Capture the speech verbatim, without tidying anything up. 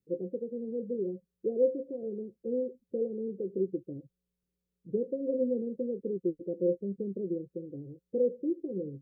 Lo que pasa es que se nos olvida y a veces caemos en solamente criticar. Yo tengo mis momentos de crítica, pero son siempre bien fundados. Precisamente